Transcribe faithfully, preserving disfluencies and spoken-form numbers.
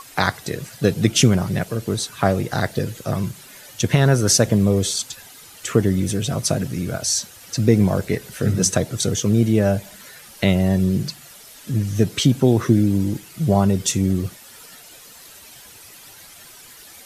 active. The, the QAnon network was highly active. Um, Japan has the second most Twitter users outside of the U S. It's a big market for mm-hmm. this type of social media. And the people who wanted to